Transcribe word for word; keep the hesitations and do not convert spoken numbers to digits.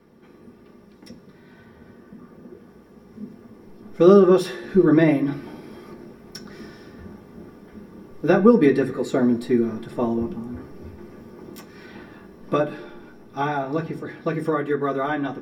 For those of us who remain, that will be a difficult sermon to uh, to follow up on. But uh, lucky for lucky for our dear brother, I am not the